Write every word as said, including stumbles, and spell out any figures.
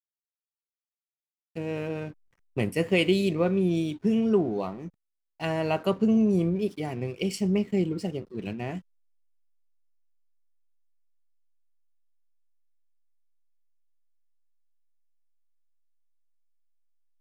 เออเหมือนจะเคยได้ยินว่ามีพึ่งหลวงอ่าแล้วก็พึ่งมิ้มอีกอย่างหนึ่งเอ๊ะฉันไม่เคยรู้จักอย่างอื่นแล้วนะ